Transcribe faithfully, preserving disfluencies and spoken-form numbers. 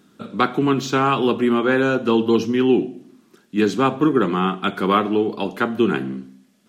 Va començar la primavera del dos mil u i es va programar acabar-lo al cap d'un any.